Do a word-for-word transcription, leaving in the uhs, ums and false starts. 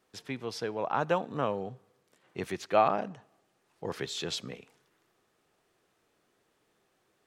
People say, well, I don't know if it's God or if it's just me.